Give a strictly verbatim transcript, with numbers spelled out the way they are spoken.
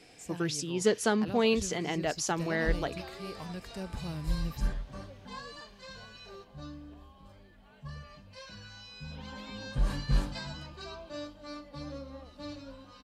overseas at some point and end up somewhere like...